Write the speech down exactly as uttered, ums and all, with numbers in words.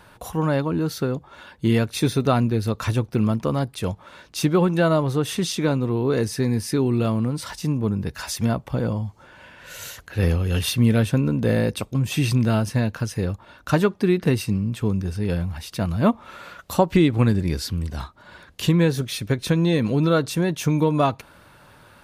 코로나에 걸렸어요. 예약 취소도 안 돼서 가족들만 떠났죠. 집에 혼자 남아서 실시간으로 에스엔에스에 올라오는 사진 보는데 가슴이 아파요. 그래요. 열심히 일하셨는데 조금 쉬신다 생각하세요. 가족들이 대신 좋은 데서 여행하시잖아요. 커피 보내드리겠습니다. 김혜숙 씨, 백천님 오늘 아침에 중고막